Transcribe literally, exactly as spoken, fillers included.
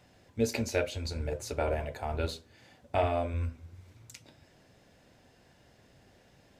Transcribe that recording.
Misconceptions and myths about anacondas. Um,